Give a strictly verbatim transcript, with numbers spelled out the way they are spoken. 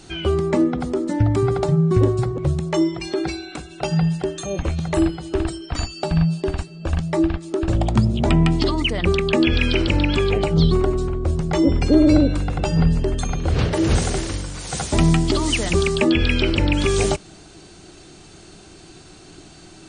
Golden.